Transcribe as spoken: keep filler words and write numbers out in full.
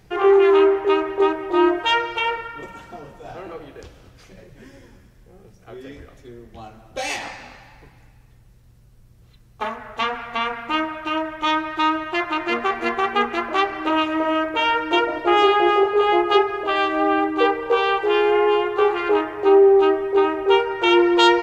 I don't know what you did. Okay. Three, two, one, bam!